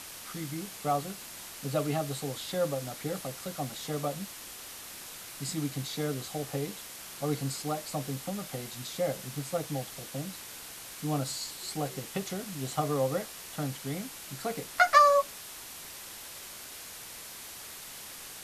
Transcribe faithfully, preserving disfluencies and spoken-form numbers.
preview browser is that we have this little share button up here. If I click on the share button, you see we can share this whole page, or we can select something from the page and share it. We can select multiple things. If you want to select a picture, you just hover over it, turns green, and click it.